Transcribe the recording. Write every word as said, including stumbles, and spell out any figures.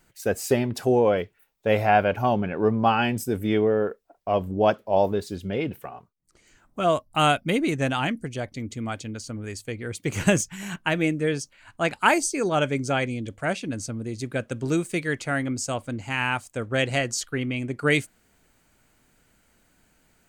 It's that same toy they have at home, and it reminds the viewer of what all this is made from. Well, uh, maybe then I'm projecting too much into some of these figures because, I mean, there's like, I see a lot of anxiety and depression in some of these. You've got the blue figure tearing himself in half, the redhead screaming, the gray